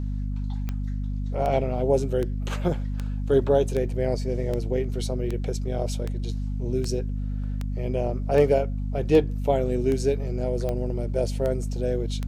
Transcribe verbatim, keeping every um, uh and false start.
I don't know. I wasn't very very bright today, to be honest with you. I think I was waiting for somebody to piss me off so I could just lose it. And um, I think that I did finally lose it, and that was on one of my best friends today, which